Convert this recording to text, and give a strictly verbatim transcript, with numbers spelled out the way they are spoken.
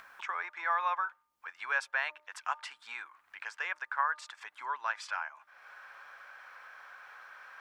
Troy P R lover, with U S Bank, it's up to you because they have the cards to fit your lifestyle.